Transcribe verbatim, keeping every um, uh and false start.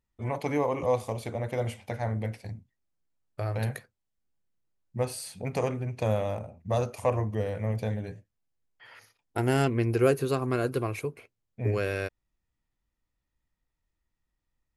النقطة دي وأقول اه خلاص يبقى أنا كده مش محتاج أعمل بنك تاني. فاهم؟ فهمتك. بس أنت قول لي أنت بعد التخرج ناوي تعمل إيه؟ انا من دلوقتي بصراحه عمال اقدم على شغل، مم.